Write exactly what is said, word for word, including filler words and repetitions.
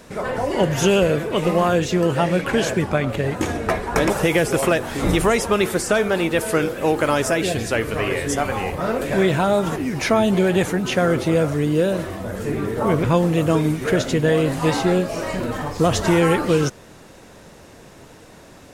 Observe, otherwise you'll have a crispy pancake. And here goes the flip. You've raised money for so many different organisations yes. over the years, haven't you? We have. You try and do a different charity every year. We've honed in on Christian Aid this year. Last year it was